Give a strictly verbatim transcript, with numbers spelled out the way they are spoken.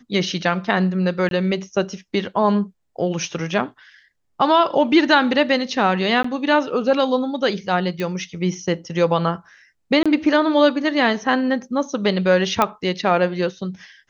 yaşayacağım. Kendimle böyle meditatif bir an oluşturacağım. Ama o birdenbire beni çağırıyor. Yani bu biraz özel alanımı da ihlal ediyormuş gibi hissettiriyor bana. Benim bir planım olabilir yani. Sen ne- nasıl beni böyle şak diye çağırabiliyorsun?